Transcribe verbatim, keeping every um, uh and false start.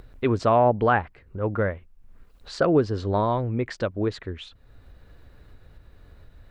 It was all black, no gray. So was his long, mixed-up whiskers.